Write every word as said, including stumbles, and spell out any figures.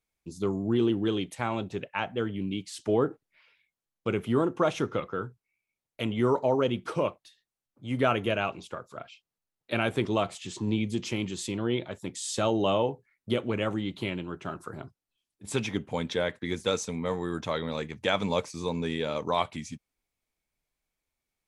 They're really, really talented at their unique sport. But if you're in a pressure cooker and you're already cooked, you got to get out and start fresh. And I think Lux just needs a change of scenery. I think sell low, get whatever you can in return for him. It's such a good point, Jack, because Dustin, remember we were talking about, like, if Gavin Lux is on the uh, Rockies,